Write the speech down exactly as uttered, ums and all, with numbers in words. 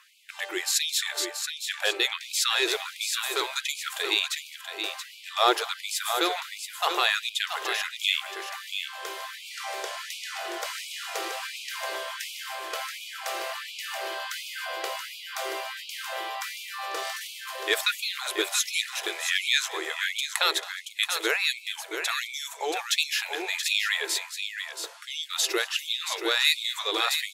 degrees Celsius, depending on the size of the piece of film that you have to heat. The larger the piece of film, the higher the temperature should be. If the film has been staged in the areas where you're going to cut, it's very important to remove all tension in these areas. Pull the stretch film away over the last few